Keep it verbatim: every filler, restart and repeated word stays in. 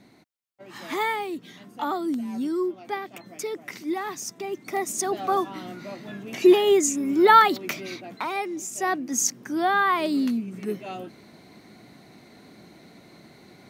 Hey, are you back to Class K Kasopo? Please like and subscribe.